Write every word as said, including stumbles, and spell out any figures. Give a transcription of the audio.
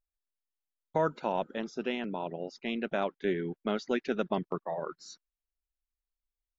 Hardtop and sedan models gained about due mostly to the bumper guards.